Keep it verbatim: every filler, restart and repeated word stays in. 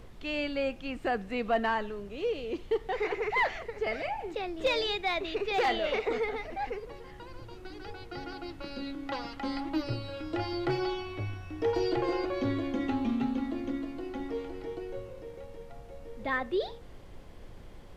केले की सब्जी बना लूंगी। चले? चलिए दादी चलो। दादी